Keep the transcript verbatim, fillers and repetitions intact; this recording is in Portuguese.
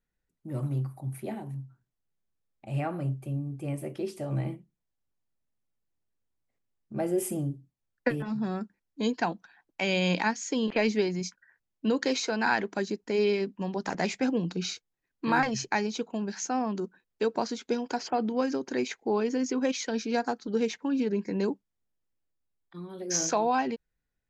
Meu amigo confiável. É, realmente tem, tem essa questão, né? Mas assim, é, Aham. Então, é assim que às vezes no questionário pode ter, vamos botar dez perguntas. hum, Mas a gente conversando, eu posso te perguntar só duas ou três coisas e o restante já tá tudo respondido, entendeu? ah, legal. Só ali.